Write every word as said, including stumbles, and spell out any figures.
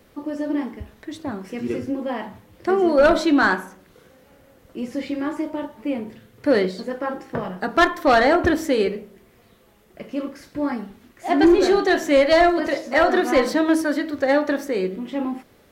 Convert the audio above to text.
Uma coisa branca. Pois estão. Que é preciso mudar. Então é o shimasu. Isso o shimasu é a parte de dentro. Pois. Mas a parte de fora. A parte de fora é o travesseiro. Aquilo que se põe. Que se é para fingir o travesseiro. É o, tra é o travesseiro. Chama-se é o travesseiro. Como chamam?